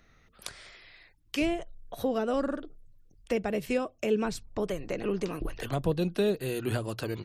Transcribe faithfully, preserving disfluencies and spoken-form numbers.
¿Qué jugador te pareció el más potente en el último encuentro? El más potente, eh, Luis Acosta. Me,